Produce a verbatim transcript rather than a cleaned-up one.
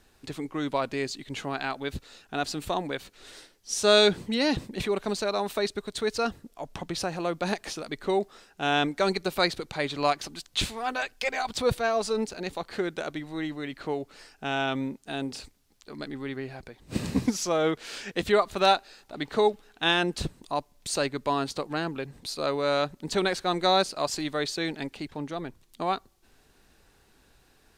different groove ideas that you can try it out with and have some fun with. So yeah, if you want to come and say hello on Facebook or Twitter, I'll probably say hello back, so that'd be cool. Um, go and give the Facebook page a like, because I'm just trying to get it up to a thousand, and if I could, that'd be really, really cool. Um, and it'll make me really, really happy. So if you're up for that, that'd be cool. And I'll say goodbye and stop rambling. So uh, until next time, guys, I'll see you very soon, and keep on drumming. All right?